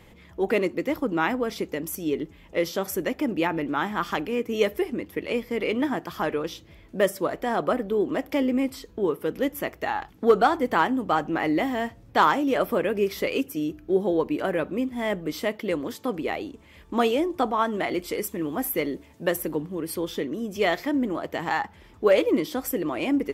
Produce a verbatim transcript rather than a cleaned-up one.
وكانت بتاخد معاه ورشة تمثيل. الشخص ده كان بيعمل معاها حاجات هي فهمت في الآخر إنها تحرش، بس وقتها برضو ما اتكلمتش وفضلت ساكتة. وبعدت عنه بعد ما قال لها تعالي أفرجك شقتي وهو بيقرب منها بشكل مش طبيعي. ميان طبعا ما قالتش اسم الممثل، بس جمهور السوشيال ميديا خمن وقتها وقال إن الشخص اللي ميان